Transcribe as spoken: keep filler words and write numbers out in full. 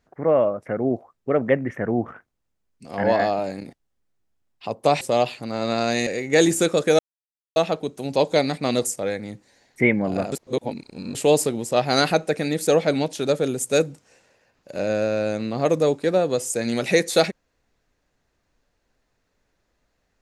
كرة صاروخ، كرة بجد صاروخ. هو انا يعني حطها صراحة. انا انا جالي ثقة كده بصراحة، كنت متوقع ان احنا هنخسر يعني. سيم والله. آه، مش واثق بصراحة. انا حتى كان نفسي اروح الماتش ده في الاستاد آه النهارده وكده، بس يعني ما لحقتش